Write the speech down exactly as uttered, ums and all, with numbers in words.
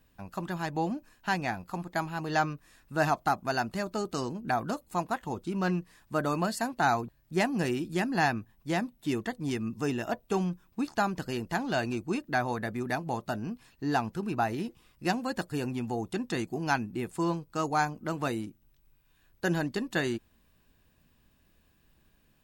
không trăm hai mươi tư đến hai nghìn không trăm hai mươi lăm về học tập và làm theo tư tưởng, đạo đức, phong cách Hồ Chí Minh và đổi mới sáng tạo, dám nghĩ, dám làm, dám chịu trách nhiệm vì lợi ích chung, quyết tâm thực hiện thắng lợi nghị quyết Đại hội đại biểu Đảng bộ tỉnh lần thứ mười bảy, gắn với thực hiện nhiệm vụ chính trị của ngành, địa phương, cơ quan, đơn vị. Tình hình chính trị